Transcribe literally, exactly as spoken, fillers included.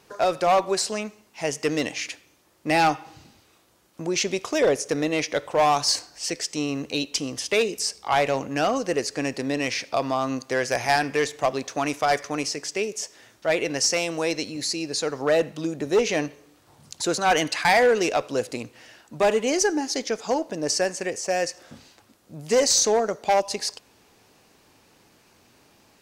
of dog whistling has diminished. Now, we should be clear, it's diminished across sixteen, eighteen states. I don't know that it's going to diminish among, there's a hand, there's probably twenty-five, twenty-six states, right, in the same way that you see the sort of red-blue division. So it's not entirely uplifting, but it is a message of hope in the sense that it says this sort of politics